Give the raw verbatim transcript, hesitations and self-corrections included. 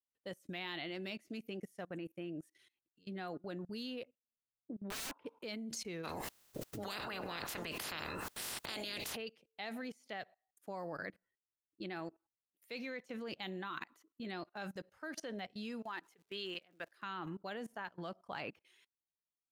this man. And it makes me think of so many things. You know, when we walk into what we want to become and you take every step forward, you know, figuratively and not, you know, of the person that you want to be and become, what does that look like?